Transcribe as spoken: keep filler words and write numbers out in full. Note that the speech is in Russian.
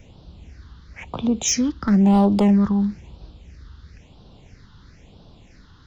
включи канал дом ру.